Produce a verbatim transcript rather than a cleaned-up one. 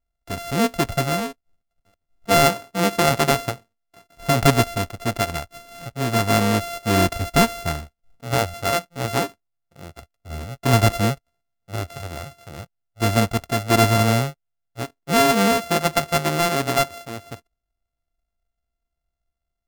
Ok, c'est très bien. Voilà, on fait un peu de ça. Un peu de ça, c'est par là. Nous avons Monsieur Christophe. Bonjour, bonjour. Oui, comment vas-tu? Oui, très bien, très bien. Deuxième podcast de la journée. Oui, oui, ça va parfaitement, et de